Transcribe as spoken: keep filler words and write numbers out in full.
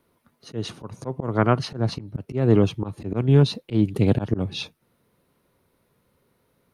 Se esforzó por ganarse la simpatía de los macedonios e integrarlos.